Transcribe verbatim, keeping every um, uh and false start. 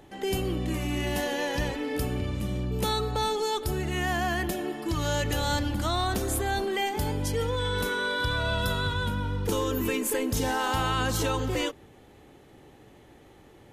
Tinh tuyền mang bao ước nguyện của đoàn con dâng lên Chúa, tôn vinh danh Cha trong tiếng